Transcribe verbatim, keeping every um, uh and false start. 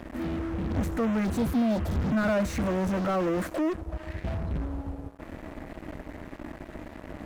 чтобы Тифнет наращивал заголовку.